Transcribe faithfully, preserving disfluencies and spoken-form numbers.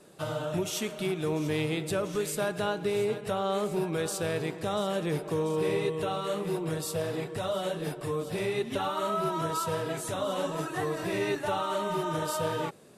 मुश्किलों में जब सदा देता हूँ मैं सरकार को, देता हूँ मैं सरकार को, देता हूँ मैं सरकार को, देता हूँ मैं सरकार